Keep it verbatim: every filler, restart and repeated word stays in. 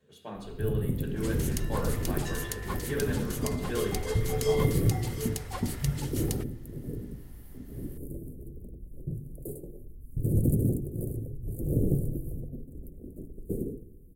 responsibility to do it, or vice versa. You've given them the responsibility for it because all of them.